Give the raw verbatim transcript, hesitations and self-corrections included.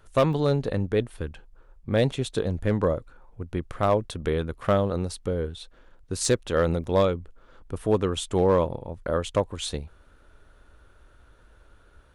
Northumberland and Bedford, Manchester and Pembroke would be proud to bear the crown and the spurs, the sceptre and the globe, before the restorer of aristocracy.